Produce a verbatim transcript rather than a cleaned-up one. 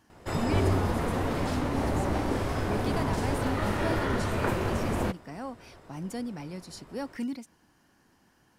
물기가 남아있으면 완전히 말려주시고요. 그늘에서